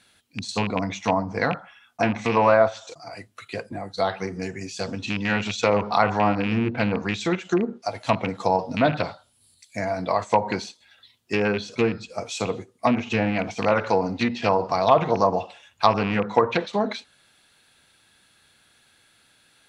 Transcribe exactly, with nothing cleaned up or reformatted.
and still going strong there. And for the last, I forget now exactly, maybe seventeen years or so, I've run an independent research group at a company called Numenta. And our focus is really uh, sort of understanding at a theoretical and detailed biological level how the neocortex works.